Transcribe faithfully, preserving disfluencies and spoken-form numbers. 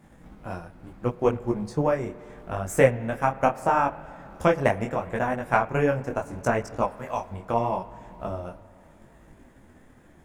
รบกวนคุณช่วยเซ็นนะครับรับทราบถ้อยแถลงนี้ก่อนก็ได้นะครับเรื่องจะตัดสินใจจะออกไม่ออกนี่ก็